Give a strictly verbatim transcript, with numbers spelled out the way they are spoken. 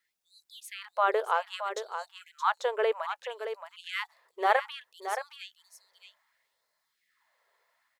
செயல்பாடு ஆகியவாடு ஆகிய மாற்றங்களை மாற்றங்களை மதிய நரம்பியல் நரம்பியல்